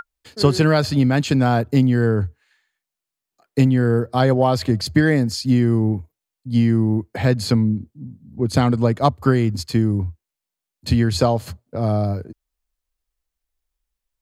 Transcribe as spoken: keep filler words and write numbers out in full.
So mm-hmm. it's interesting you mentioned that in your in your ayahuasca experience, you you had some what sounded like upgrades to to yourself. Uh,